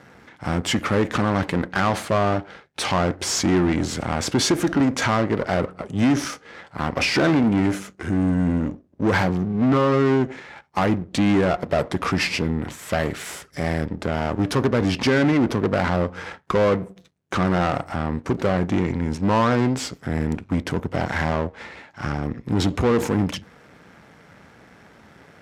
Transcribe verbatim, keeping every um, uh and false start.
uh, to create kind of like an alpha type series, uh, specifically targeted at youth, um, Australian youth who will have no idea about the Christian faith. And uh, we talk about his journey, we talk about how God kind of um, put the idea in his mind, and we talk about how um, it was important for him to